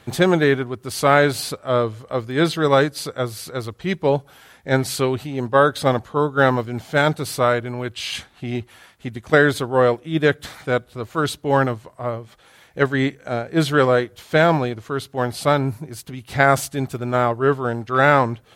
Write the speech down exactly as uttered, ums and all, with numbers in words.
intimidated with the size of, of the Israelites as, as a people, and so he embarks on a program of infanticide in which he he declares a royal edict that the firstborn of, of every uh, Israelite family, the firstborn son, is to be cast into the Nile River and drowned.